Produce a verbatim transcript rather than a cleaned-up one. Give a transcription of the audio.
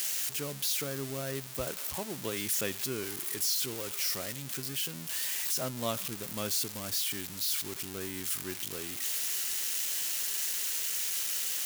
job straight away, but probably if they do, it's still a training position. It's unlikely that most of my students would leave Ridley